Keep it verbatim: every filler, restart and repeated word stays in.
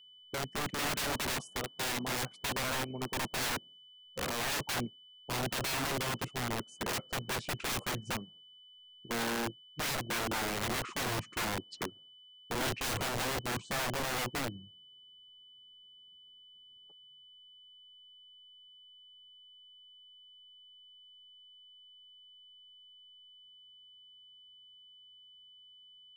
এই তিনটি মতো রাস্তা তো আমার আসতে যাওয়ার মনে করো প্রায় এরকম ঘন্টা আমার মতো সময় লাগছে, এত বেশি ট্রাফিক জ্যাম, অনেক সময় নষ্ট হচ্ছে। তুমি কি এখন ভাবে পড়ছো আবার এরকম?